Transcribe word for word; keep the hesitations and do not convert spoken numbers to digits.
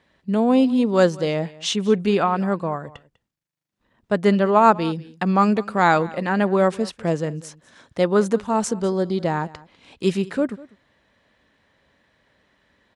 Knowing he was there, she would be on her guard. But in the lobby, among the crowd and unaware of his presence, there was the possibility that, if he could